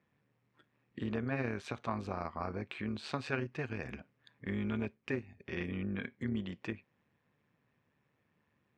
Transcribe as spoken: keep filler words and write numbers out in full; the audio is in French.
Il aimait certains arts avec une sincérité réelle, une honnêteté et une humilité.